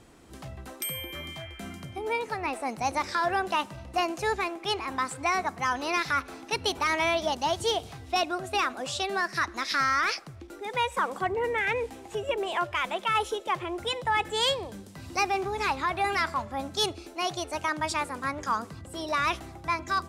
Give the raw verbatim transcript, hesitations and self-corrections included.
เพื่อนๆคนไหนสนใจจะเข้าร่วมแก๊ง Gentle Penguin Ambassador กับเราเนี่ยนะคะก็ติดตามรายละเอียดได้ที่ Facebook สยาม Ocean World Club นะคะเพื่อเป็นสองคนเท่านั้นที่จะมีโอกาสได้ใกล้ชิดกับเพนกวินตัวจริงและเป็นผู้ถ่ายทอดเรื่องราวของเพนกวินในกิจกรรมประชาสัมพันธ์ของ Sea Life Bangkok